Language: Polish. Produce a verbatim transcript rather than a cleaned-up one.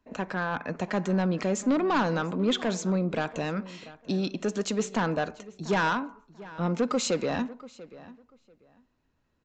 taka, taka dynamika jest normalna, bo mieszkasz z moim bratem i, i to jest dla ciebie standard. Ja mam tylko siebie